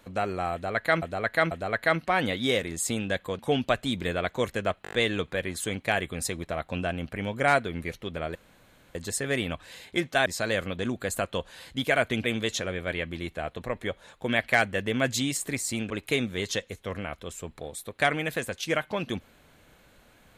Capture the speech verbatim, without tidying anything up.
Dalla, dalla, camp- dalla, camp- dalla campagna. Ieri il sindaco compatibile dalla Corte d'Appello per il suo incarico in seguito alla condanna in primo grado in virtù della legge legge Severino. Il T A R di Salerno De Luca è stato dichiarato in invece l'aveva riabilitato, proprio come accadde a De Magistris, Simboli, che invece è tornato al suo posto. Carmine Festa, ci racconti un